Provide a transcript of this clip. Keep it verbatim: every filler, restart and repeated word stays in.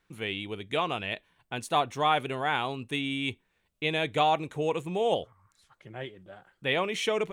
V with a gun on it and start driving around the inner garden court of the mall. I fucking hated that. They only showed up